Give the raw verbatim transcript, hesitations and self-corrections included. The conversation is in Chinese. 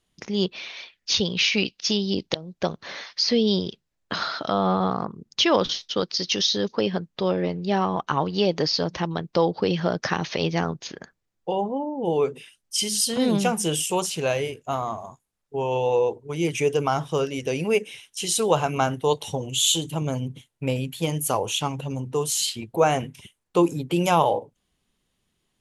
力、情绪、记忆等等。所以，呃，据我所知，就是会很多人要熬夜的时候，他们都会喝咖啡这样子。哦，其实你这嗯样子说起来，啊、我我也觉得蛮合理的，因为其实我还蛮多同事，他们每一天早上，他们都习惯，都一定要